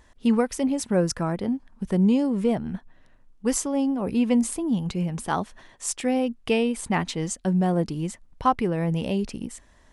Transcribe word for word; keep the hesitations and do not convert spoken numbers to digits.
He works in his rose garden with a new vim, whistling or even singing to himself stray gay snatches of melodies popular in the eighties.